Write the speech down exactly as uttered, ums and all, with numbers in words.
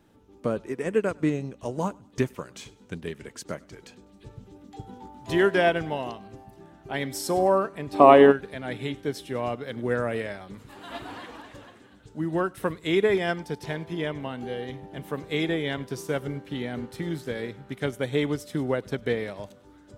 But it ended up being a lot different than David expected. Dear Dad and Mom, I am sore and tired, and I hate this job and where I am. We worked from eight a.m. to ten p.m. Monday and from eight a.m. to seven p.m. Tuesday because the hay was too wet to bale.